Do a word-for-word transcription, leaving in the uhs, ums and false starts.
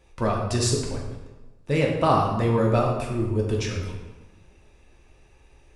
brought disappointment. They had thought they were about through with the journey.